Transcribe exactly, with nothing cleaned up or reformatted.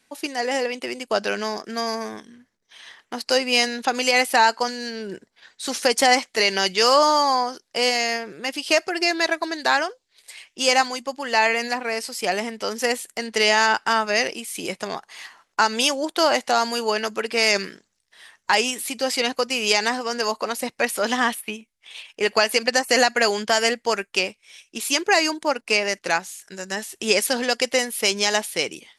o finales del veinte veinticuatro. No, no, no estoy bien familiarizada con su fecha de estreno. Yo eh, me fijé porque me recomendaron y era muy popular en las redes sociales, entonces entré a, a ver y sí, estaba, a mi gusto estaba muy bueno porque mm, hay situaciones cotidianas donde vos conoces personas así, el cual siempre te haces la pregunta del por qué y siempre hay un porqué detrás, ¿entendés? Y eso es lo que te enseña la serie.